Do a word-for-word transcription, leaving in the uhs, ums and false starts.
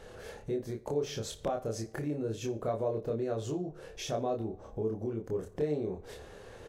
Entre coxas, patas e crinas de um cavalo também azul, chamado Orgulho Portenho,